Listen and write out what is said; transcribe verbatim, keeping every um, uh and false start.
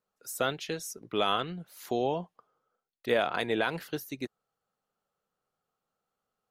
Sanchez-Plan vor, der eine langfristige